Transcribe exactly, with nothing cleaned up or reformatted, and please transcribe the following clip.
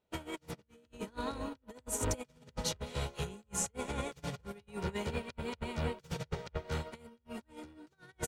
Beyond the stage, he's everywhere. And when my